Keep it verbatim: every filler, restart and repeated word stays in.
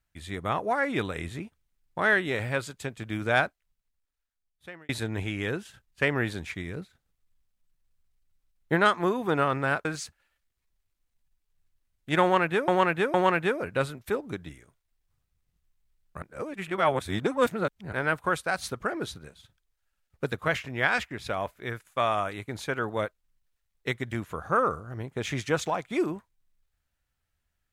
Easy about. Why are you lazy? Why are you hesitant to do that? Same reason he is. Same reason she is. You're not moving on that because you don't want to do it. Don't want to do it. Don't want to do it. It doesn't feel good to you. And of course, that's the premise of this. But the question you ask yourself, if uh, you consider what it could do for her, I mean, because she's just like you.